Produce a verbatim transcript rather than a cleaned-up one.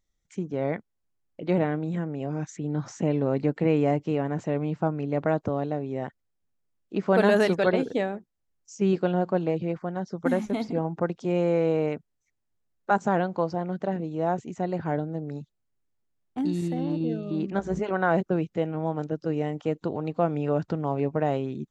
bachiller, ellos eran mis amigos así, no sé, luego yo creía que iban a ser mi familia para toda la vida. Y fue Con una los del súper, colegio. sí, con los de colegio, y fue una súper decepción porque pasaron cosas en nuestras vidas y se alejaron de mí. ¿En Y serio? no sé si alguna vez tuviste en un momento de tu vida en que tu único amigo es tu novio por ahí